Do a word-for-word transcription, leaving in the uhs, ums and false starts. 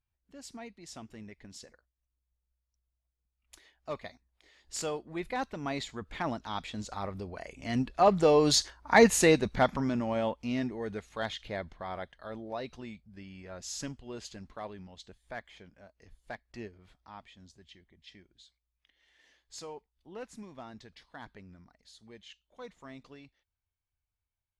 this might be something to consider. Okay, so we've got the mice repellent options out of the way, and of those, I'd say the peppermint oil and or the Fresh Cab product are likely the uh, simplest and probably most affection, uh, effective options that you could choose. So let's move on to trapping the mice, which quite frankly